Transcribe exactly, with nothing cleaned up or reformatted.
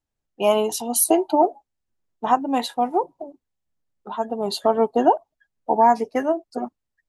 يعني فصين توم لحد ما يصفروا، لحد ما يصفروا كده. وبعد كده تروح